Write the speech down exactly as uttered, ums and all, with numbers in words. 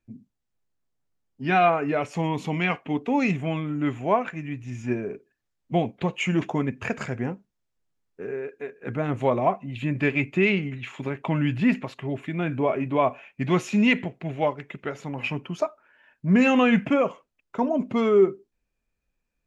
Il y a, il y a son, son meilleur poteau, ils vont le voir, ils lui disent, euh, bon, toi tu le connais très très bien. Euh, euh, eh ben voilà, il vient d'hériter, il faudrait qu'on lui dise, parce qu'au final, il doit, il doit, il doit signer pour pouvoir récupérer son argent, tout ça. Mais on a eu peur. Comment on peut